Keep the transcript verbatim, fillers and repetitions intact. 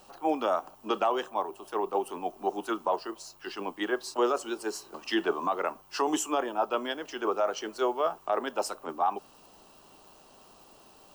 თქმა უნდა, უნდა დავეხმაროთ სოციალურ დაუცველ მოხუცებს, ბავშვებს, შრომის პირებს. ყველას ვიდრე ეს გჭირდება, მაგრამ შრომისუნარიან ადამიანებს ჭირდებათ არა შემწეობა, არამედ დასაქმება.